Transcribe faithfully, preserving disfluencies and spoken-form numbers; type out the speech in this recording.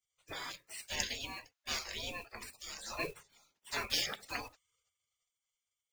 Berlin, Berlin und Stralsund sind Schutznoten.